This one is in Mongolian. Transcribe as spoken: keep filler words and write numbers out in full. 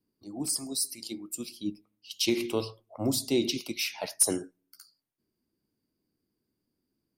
Нэгүүлсэнгүй сэтгэлийг үзүүлэхийг хичээх тул хүмүүстэй ижил тэгш харьцана.